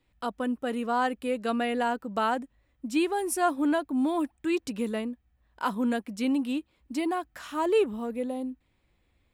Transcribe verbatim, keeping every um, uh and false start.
अपन परिवारकेँ गमयलाक बाद जीवनसँ हुनक मोह टूटि गेलनि आ हुनक जिनगी जेना खाली भऽ गेलनि।